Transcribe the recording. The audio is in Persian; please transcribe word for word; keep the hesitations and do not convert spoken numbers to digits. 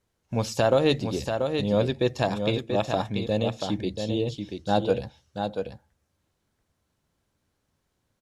مستراحه دیگه. مستراحه نیازی به تحقیق و فهمیدن کی به کیه نداره نداره